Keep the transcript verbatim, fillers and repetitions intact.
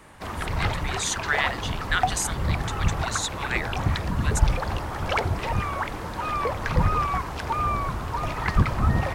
to be a strategy, not just something to which we aspire. Let's